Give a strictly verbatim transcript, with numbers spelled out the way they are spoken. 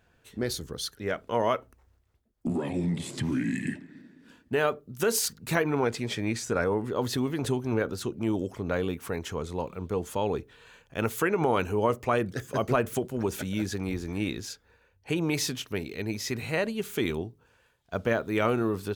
Massive risk. Yeah, all right. Round three. Now, this came to my attention yesterday. Obviously, we've been talking about this new Auckland A-League franchise a lot, and Bill Foley. And a friend of mine who I've played I played football with for years and years and years, he messaged me and he said, how do you feel about the owner of the